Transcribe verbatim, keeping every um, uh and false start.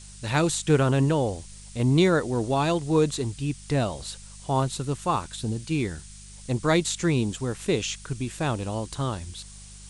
The house stood on a knoll, and near it were wild woods and deep dells, haunts of the fox and the deer, and bright streams where fish could be found at all times.